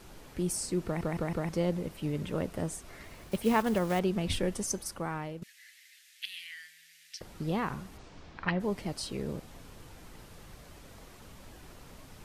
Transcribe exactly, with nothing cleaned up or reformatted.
be super did if you enjoyed this. If you haven't already, make sure to subscribe. And yeah, I will catch you